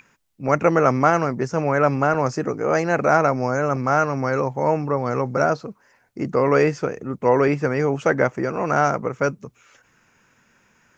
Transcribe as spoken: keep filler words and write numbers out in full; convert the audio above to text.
Muéstrame las manos, empieza a mover las manos así, lo que vaina rara, mover las manos, mover los hombros, mover los brazos, y todo lo hizo, todo lo hice, me dijo, usa gafas, y yo no, nada, perfecto.